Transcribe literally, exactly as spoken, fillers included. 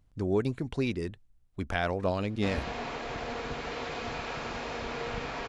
The wooding completed, we paddled on again.